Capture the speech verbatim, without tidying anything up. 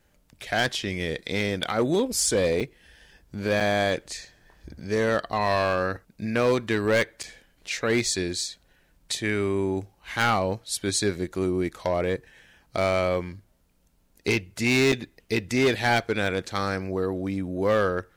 catching it. And I will say that there are no direct traces to how specifically we caught it. Um, it did it did happen at a time where we were